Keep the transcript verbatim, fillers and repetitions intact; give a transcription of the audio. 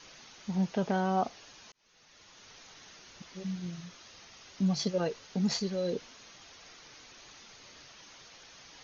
ほんとだ。うん。面白い、面白い。